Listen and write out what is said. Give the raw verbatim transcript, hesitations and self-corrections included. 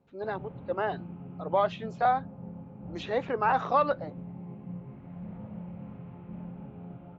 ان انا هموت كمان أربعة وعشرين ساعه مش هيفرق معايا خالص.